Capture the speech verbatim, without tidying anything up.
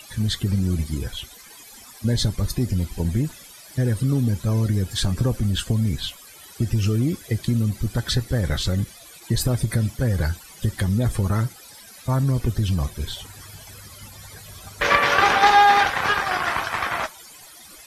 τέχνης και δημιουργίας. Μέσα από αυτή την εκπομπή ερευνούμε τα όρια της ανθρώπινης φωνής και τη ζωή εκείνων που τα ξεπέρασαν και στάθηκαν πέρα και καμιά φορά πάνω από τις νότες.